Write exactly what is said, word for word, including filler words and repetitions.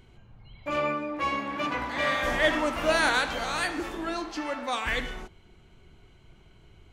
And with that, I'm thrilled to invite